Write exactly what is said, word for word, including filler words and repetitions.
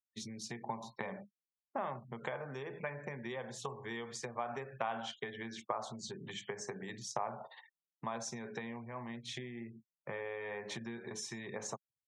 não sei quanto tempo. Não, eu quero ler para entender, absorver, observar detalhes que às vezes passam despercebidos, sabe? Mas, assim, eu tenho realmente é, tido esse, essa